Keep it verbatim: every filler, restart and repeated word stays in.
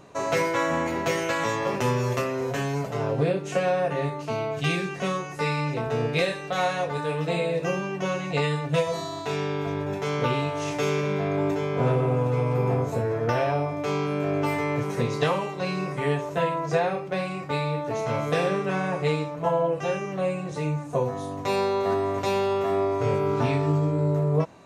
I will try to keep you comfy, and we'll get by with a little money and help each other out. But please don't leave your things out, baby. There's nothing I hate more than lazy folks.